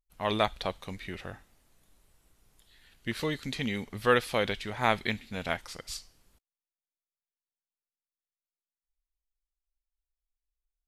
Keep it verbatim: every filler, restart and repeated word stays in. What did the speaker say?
or laptop computer. Before you continue, verify that you have internet access.